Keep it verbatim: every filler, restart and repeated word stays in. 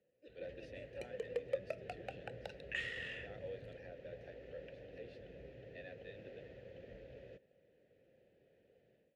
But at the same time, in these institutions, you're not always going to have that type of representation. And at the end of the